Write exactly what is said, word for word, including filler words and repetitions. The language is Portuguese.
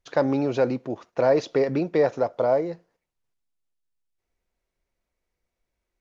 caminhos ali por trás, bem perto da praia.